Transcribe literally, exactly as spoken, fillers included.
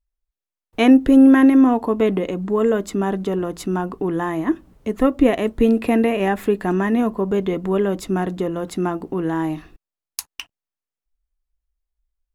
En piny mane ma ok obedo e bwo loch mar joloch mag Ulaya? Ethiopia e piny kende e Afrika mane ok obedo e bwo loch mar joloch mag Ulaya.